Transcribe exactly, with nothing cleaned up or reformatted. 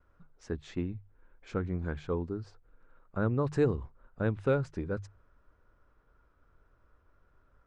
said she, shrugging her shoulders. "I am not ill. I am thirsty, that's